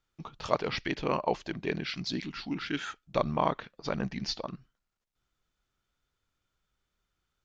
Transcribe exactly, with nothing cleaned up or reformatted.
trat er später auf dem dänischen Segelschulschiff "Danmark" seinen Dienst an.